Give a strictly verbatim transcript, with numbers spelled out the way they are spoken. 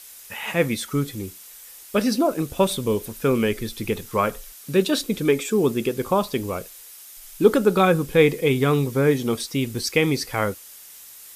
a heavy scrutiny. But it's not impossible for filmmakers to get it right. They just need to make sure they get the casting right. Look at the guy who played a young version of Steve Buscemi's character.